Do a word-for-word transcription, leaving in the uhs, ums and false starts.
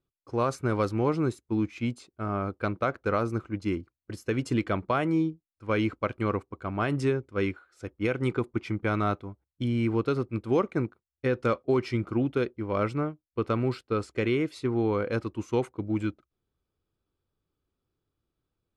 классная возможность получить э, контакты разных людей, представителей компаний, твоих партнеров по команде, твоих соперников по чемпионату. И вот этот нетворкинг — это очень круто и важно, потому что, скорее всего, эта тусовка будет